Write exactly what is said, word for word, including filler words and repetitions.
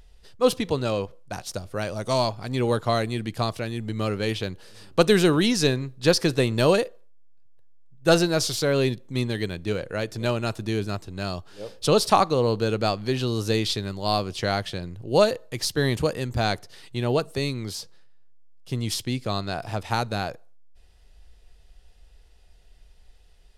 Most people know that stuff, right? Like, oh, I need to work hard. I need to be confident. I need to be motivation. But there's a reason, just because they know it doesn't necessarily mean they're going to do it, right? To know and not to do is not to know. Yep. So let's talk a little bit about visualization and law of attraction. What experience, what impact, you know, what things can you speak on that have had that